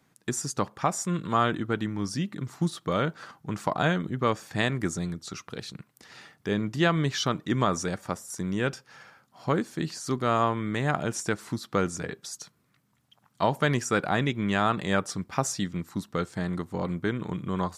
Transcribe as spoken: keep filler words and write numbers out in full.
ist es doch passend, mal über die Musik im Fußball und vor allem über Fangesänge zu sprechen. Denn die haben mich schon immer sehr fasziniert, häufig sogar mehr als der Fußball selbst. Auch wenn ich seit einigen Jahren eher zum passiven Fußballfan geworden bin und nur noch